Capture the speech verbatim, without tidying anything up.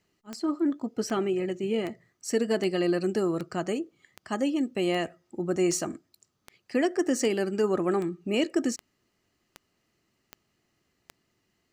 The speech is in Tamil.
அசோகன் குப்புசாமி எழுதிய சிறுகதைகளிலிருந்து ஒரு கதை. கதையின் பெயர் உபதேசம். கிழக்கு திசையிலிருந்து ஒருவனும் மேற்கு திசை